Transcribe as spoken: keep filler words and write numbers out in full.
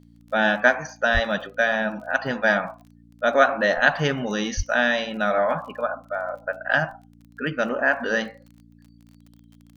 và các cái style mà chúng ta add thêm vào. Và các bạn để add thêm một cái style nào đó thì các bạn vào phần add, click vào nút add ở đây.